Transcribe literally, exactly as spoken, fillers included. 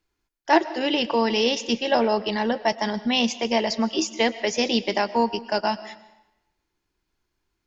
Tartu Ülikooli eesti filoloogina lõpetanud mees tegeles magistriõppes eripedagoogikaga.